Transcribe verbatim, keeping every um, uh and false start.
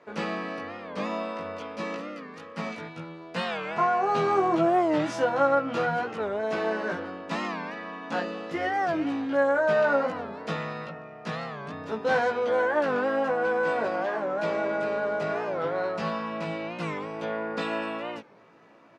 Oh,为什么呢 I didn't know about love.